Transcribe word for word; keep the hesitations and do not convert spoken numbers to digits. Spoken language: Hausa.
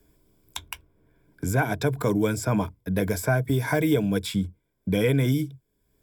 Za a tafka ruwan sama daga safe har yammaci da yanayi